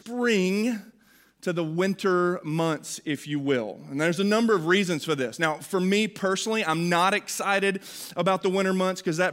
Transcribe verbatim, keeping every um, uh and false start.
spring to the winter months, if you will. And there's a number of reasons for this. Now, for me personally, I'm not excited about the winter months because that